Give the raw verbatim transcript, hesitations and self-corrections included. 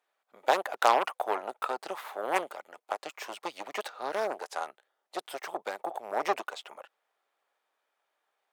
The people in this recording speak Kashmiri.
بینک اکاؤنٹ کھولنہٕ خٲطرٕ فون کرنہٕ پتہٕ چھُس بہٕ یہِ وٕچھِتھ حٲران گژھان زِ ژٕ چھُکھ بینکُک موجوٗدٕ کسٹمر